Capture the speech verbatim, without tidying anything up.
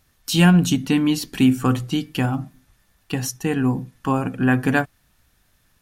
Tiam ĝi temis pri fortika kastelo por la grafo.